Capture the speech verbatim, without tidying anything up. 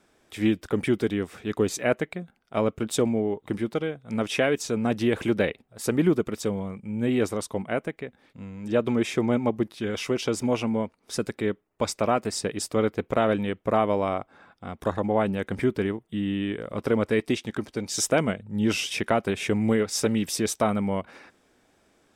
від комп'ютерів якоїсь етики, але при цьому комп'ютери навчаються на діях людей. Самі люди при цьому не є зразком етики. Я думаю, що ми, мабуть, швидше зможемо все-таки постаратися і створити правильні правила програмування комп'ютерів і отримати етичні комп'ютерні системи, ніж чекати, що ми самі всі станемо